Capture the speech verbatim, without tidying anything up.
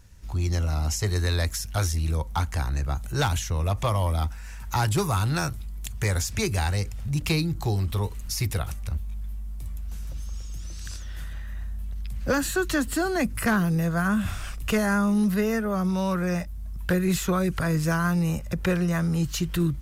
qui nella sede dell'ex asilo a Caneva. Lascio la parola a Giovanna per spiegare di che incontro si tratta. L'associazione Caneva, che ha un vero amore per i suoi paesani e per gli amici tutti,